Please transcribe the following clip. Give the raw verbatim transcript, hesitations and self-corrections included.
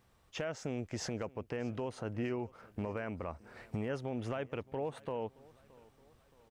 česen, ki sem ga potem dosadil novembra. In jaz bom zdaj preprosto